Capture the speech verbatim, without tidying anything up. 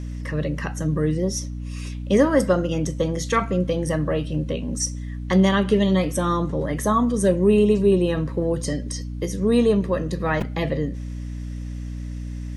covered in cuts and bruises. He's always bumping into things, dropping things and breaking things. And then I've given an example. Examples are really, really important. It's really important to provide evidence.